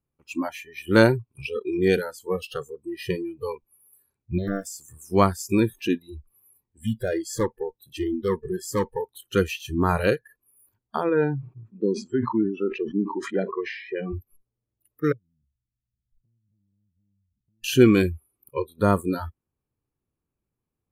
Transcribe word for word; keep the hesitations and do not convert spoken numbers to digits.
choć ma się źle, że umiera zwłaszcza w odniesieniu do nazw własnych, czyli witaj Sopot, dzień dobry Sopot, cześć Marek, ale do zwykłych rzeczowników jakoś się trzymy od dawna